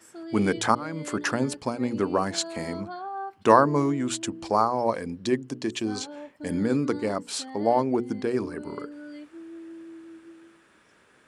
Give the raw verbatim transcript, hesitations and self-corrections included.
When the time for transplanting the rice came, Dharmu used to plow and dig the ditches and mend the gaps along with the day laborer.